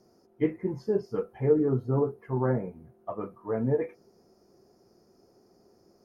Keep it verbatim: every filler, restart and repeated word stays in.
It consists of Paleozoic terrane of a granitic